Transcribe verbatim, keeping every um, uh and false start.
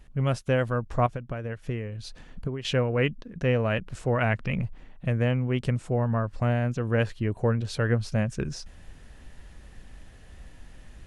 We must therefore profit by their fears, but we shall await daylight before acting, and then we can form our plans of rescue according to circumstances.